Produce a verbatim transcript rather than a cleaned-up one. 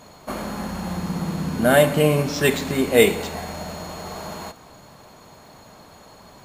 nineteen sixty-eight.